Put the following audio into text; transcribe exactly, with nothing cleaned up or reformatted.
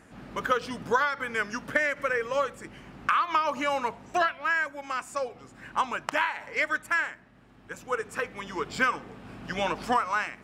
because you bribing them, you paying for their loyalty. I'm out here on the front line with my soldiers. I'ma die every time. That's what it takes when you a general. You on the front line.